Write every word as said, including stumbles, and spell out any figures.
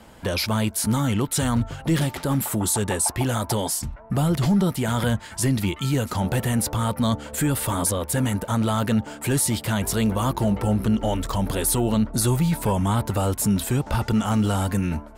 der Schweiz nahe Luzern, direkt am Fuße des Pilatus. Bald hundert Jahre sind wir Ihr Kompetenzpartner für Faser-Zementanlagen, Flüssigkeitsring-Vakuumpumpen und Kompressoren sowie Formatwalzen für Pappenanlagen.